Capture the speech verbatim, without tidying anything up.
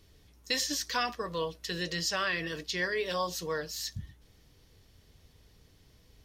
This is comparable to the design of Jeri Ellsworth's